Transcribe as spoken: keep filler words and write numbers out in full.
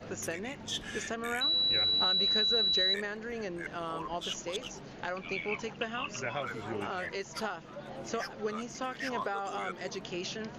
the Senate this time around. Yeah. Um, because of gerrymandering in um, all the states, I don't think we'll take the House. The House is really uh, it's tough. So when he's talking about um, education